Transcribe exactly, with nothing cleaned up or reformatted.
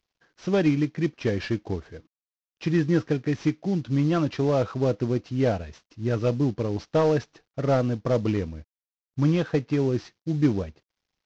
сварили крепчайший кофе. Через несколько секунд меня начала охватывать ярость. Я забыл про усталость, раны, проблемы. Мне хотелось убивать.